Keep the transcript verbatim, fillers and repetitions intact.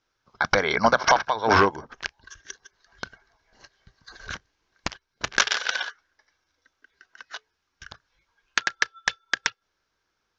Ah, pera aí, não dá pra pausar o jogo.